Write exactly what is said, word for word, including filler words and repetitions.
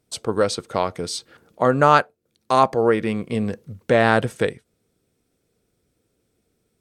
Progressive Caucus are not operating in bad faith.